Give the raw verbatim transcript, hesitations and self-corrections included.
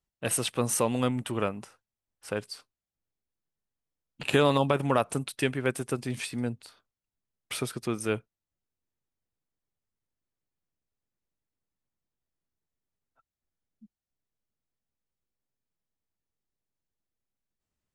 essa expansão não é muito grande, certo? E que ou não vai demorar tanto tempo e vai ter tanto investimento. Percebes o que eu estou a dizer?